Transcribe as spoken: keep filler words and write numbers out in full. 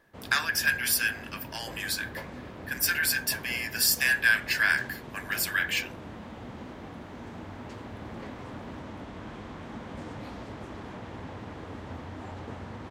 Alex Henderson of AllMusic considers it to be the standout track on Resurrection.